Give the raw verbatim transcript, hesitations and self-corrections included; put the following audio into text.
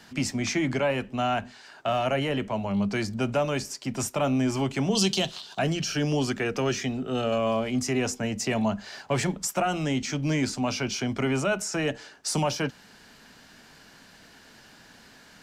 письма. Еще играет на э, рояле, по-моему. То есть доносятся какие-то странные звуки музыки. А Ницше и музыка — это очень э, интересная тема. В общем, странные, чудные, сумасшедшие импровизации, сумасшедшие...